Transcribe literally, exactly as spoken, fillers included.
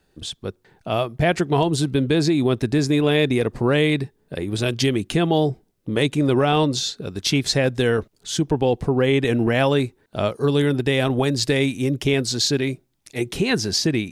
But uh, Patrick Mahomes has been busy. He went to Disneyland. He had a parade. Uh, he was on Jimmy Kimmel making the rounds. Uh, the Chiefs had their Super Bowl parade and rally uh, earlier in the day on Wednesday in Kansas City. And Kansas City